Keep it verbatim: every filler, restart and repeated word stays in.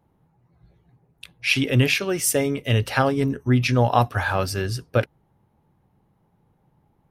She initially sang in Italian regional opera houses but